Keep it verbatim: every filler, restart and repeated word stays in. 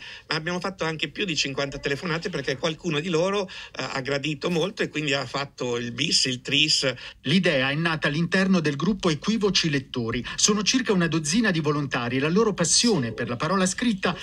Ma abbiamo fatto anche più di cinquanta telefonate perché qualcuno di loro uh, ha gradito molto e quindi ha fatto il bis, il tris. L'idea è nata all'interno del gruppo Equivoci Lettori. Sono circa una dozzina di volontari e la loro passione per la parola scritta